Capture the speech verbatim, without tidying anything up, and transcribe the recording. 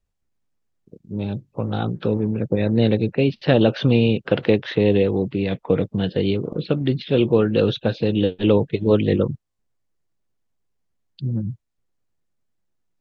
मैं आपको नाम तो अभी मेरे को याद नहीं, लगे कई अच्छा लक्ष्मी करके एक शेयर है, वो भी आपको रखना चाहिए। वो सब डिजिटल गोल्ड है, उसका शेयर ले लो कि गोल्ड ले लो। हम्म।